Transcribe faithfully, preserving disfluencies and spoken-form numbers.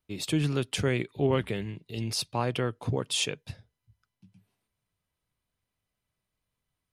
A stridulatory organ in spider courtship.